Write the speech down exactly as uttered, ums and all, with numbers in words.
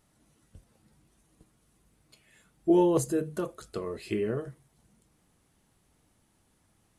Was the doctor here?